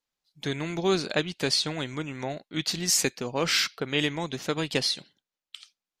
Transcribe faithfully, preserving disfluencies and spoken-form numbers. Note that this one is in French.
De nombreuses habitations et monuments utilisent cette roche comme élément de fabrication.